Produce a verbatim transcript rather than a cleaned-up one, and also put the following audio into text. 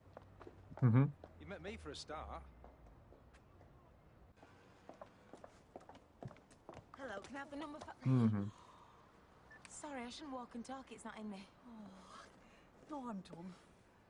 Mm-hmm. You met me for a start. Hello, can I have the number for... Mm-hmm. Sorry, I shouldn't walk and talk. It's not in me. Oh, no, I'm done.